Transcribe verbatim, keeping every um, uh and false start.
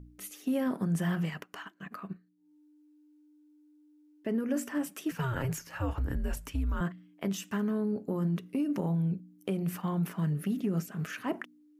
Jetzt hier unser Werbepartner kommen. Wenn du Lust hast, tiefer einzutauchen in das Thema Entspannung und Übung in Form von Videos am Schreibtisch